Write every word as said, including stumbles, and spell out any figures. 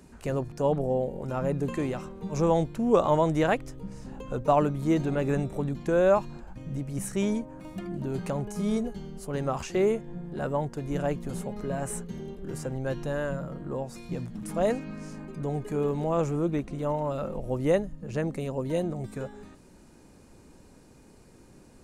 quinze octobre, on arrête de cueillir. Je vends tout en vente directe, euh, par le biais de magasins de producteurs, d'épiceries, de cantines, sur les marchés, la vente directe sur place le samedi matin lorsqu'il y a beaucoup de fraises. Donc euh, moi je veux que les clients euh, reviennent, j'aime quand ils reviennent. Donc, euh,